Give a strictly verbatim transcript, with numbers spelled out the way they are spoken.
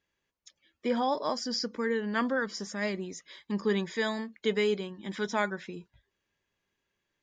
The hall also supported a number of societies including film, debating and photography.